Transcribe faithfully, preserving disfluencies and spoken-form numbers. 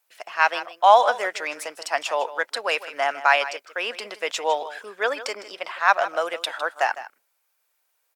having all of their dreams and potential ripped away from them by a depraved individual who really didn't even have a motive to hurt them.